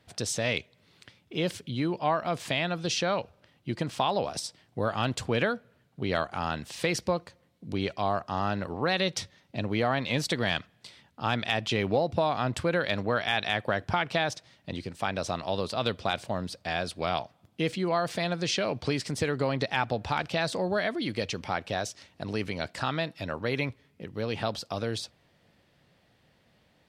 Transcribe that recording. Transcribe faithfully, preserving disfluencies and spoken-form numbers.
to say. If you are a fan of the show, you can follow us. We're on Twitter, we are on Facebook, we are on Reddit, and we are on Instagram. I'm at Jay Wolpaw on Twitter, and we're at A C R A C Podcast, and you can find us on all those other platforms as well. If you are a fan of the show, please consider going to Apple Podcasts or wherever you get your podcasts and leaving a comment and a rating. It really helps others.